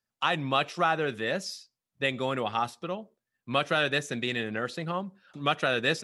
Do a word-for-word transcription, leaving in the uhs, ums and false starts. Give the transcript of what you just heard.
I'd much rather this than going to a hospital. Much rather this than being in a nursing home. Much rather this